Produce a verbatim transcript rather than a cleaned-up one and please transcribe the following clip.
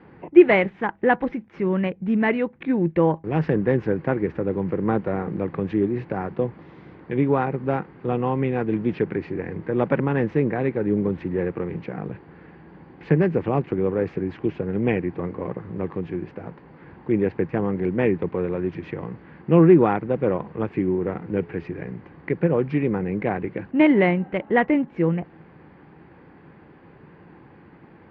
Diversa la posizione di Mario Occhiuto. La sentenza del T A R, che è stata confermata dal Consiglio di Stato, riguarda la nomina del vicepresidente e la permanenza in carica di un consigliere provinciale. Sentenza, fra l'altro, che dovrà essere discussa nel merito ancora dal Consiglio di Stato, quindi aspettiamo anche il merito poi della decisione. Non riguarda però la figura del presidente, che per oggi rimane in carica. Nell'ente la tensione